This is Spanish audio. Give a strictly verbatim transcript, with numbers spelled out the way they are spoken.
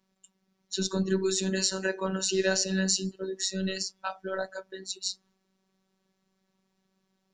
Sus contribuciones son reconocidas en las introducciones a "Flora Capensis".